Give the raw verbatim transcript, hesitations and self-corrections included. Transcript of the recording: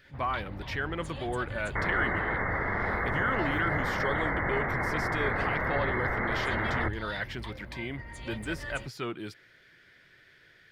Byam, the chairman of the board at Terryberry. If you're a leader who's struggling to build consistent, high-quality recognition into your interactions with your team, then this episode is